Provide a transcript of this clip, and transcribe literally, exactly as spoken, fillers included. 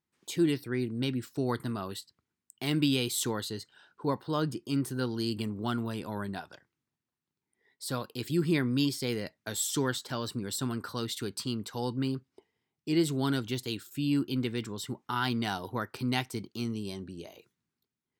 two to three, maybe four at the most, N B A sources who are plugged into the league in one way or another. So if you hear me say that a source tells me or someone close to a team told me, it is one of just a few individuals who I know who are connected in the N B A.